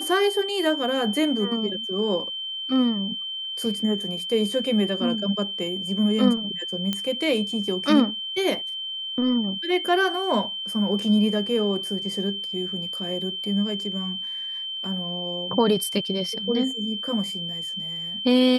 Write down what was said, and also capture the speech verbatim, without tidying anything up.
最初に、だから全部来るやうん。つをうん。通知のやつにして、一生懸命だから頑うん。張って自分の家についてうん。るやつを見つけて、いちいちお気に入りうん。して、うん。それからのそのお気に入りだけを通知するっていうふうに変えるっていうのが一番、あの効率的ですよね。効率的かもしれないですね。えー